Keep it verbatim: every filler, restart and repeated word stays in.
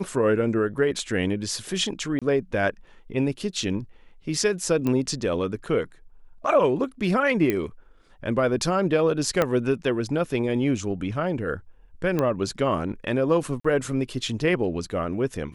Freud under a great strain, it is sufficient to relate that, in the kitchen, he said suddenly to Della the cook, "Oh, look behind you!" And by the time Della discovered that there was nothing unusual behind her, Penrod was gone, and a loaf of bread from the kitchen table was gone with him.